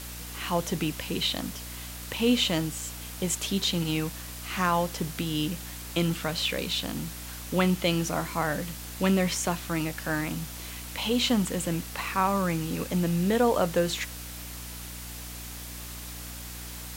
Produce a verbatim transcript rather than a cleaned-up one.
how to be patient. Patience is teaching you how to be in frustration, when things are hard, when there's suffering occurring. Patience is empowering you in the middle of those tr-